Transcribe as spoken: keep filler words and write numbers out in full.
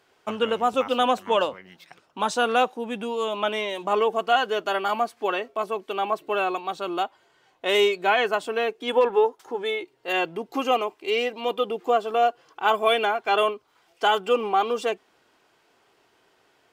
আলহামদুলিল্লাহ পাঁচ ওয়াক্ত নামাজ পড়ো মাশাআল্লাহ খুবই মানে ভালো কথা যে তারা নামাজ পড়ে পাঁচ ওয়াক্ত নামাজ পড়ে মাশাআল্লাহ এই গায়েস আসলে কি বলবো খুবই দুঃখজনক এর মতো দুঃখ আসলে আর হয় না কারণ চারজন মানুষ এক